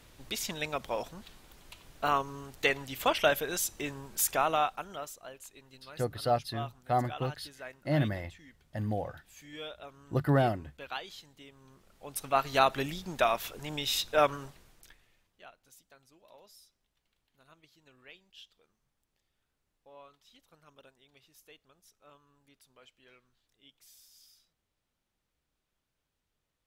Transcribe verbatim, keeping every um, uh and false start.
ein bisschen länger brauchen. Ähm, denn die Vorschleife ist in Scala anders als in den meisten anderen Sprachen. Comic books, anime, and more. Für ähm, Look around. Den Bereich, in dem unsere Variable liegen darf. Nämlich, ähm, ja, das sieht dann so aus. Dann haben wir hier eine Range drin. Und hier drin haben wir dann irgendwelche Statements, ähm, wie zum Beispiel x